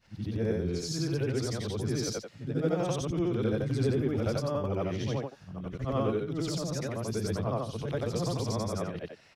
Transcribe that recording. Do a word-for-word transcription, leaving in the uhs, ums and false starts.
Il est six mille cinq cent soixante-dix-sept. Il émerge un peu de la plus élevée récemment dans la région, en occupant le deux cent quatre-vingt-dix départements sur quatre cent soixante en Amérique.